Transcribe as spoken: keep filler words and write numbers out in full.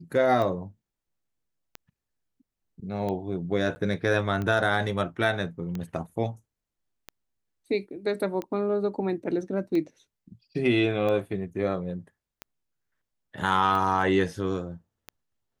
Cao. No, voy a tener que demandar a Animal Planet porque me estafó. Sí, te estafó con los documentales gratuitos. Sí, no, definitivamente. Ay, eso.